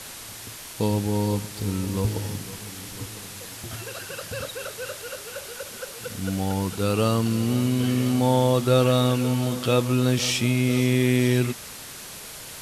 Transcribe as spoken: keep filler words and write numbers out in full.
قبضت الله مادرم مادرم قبل شیر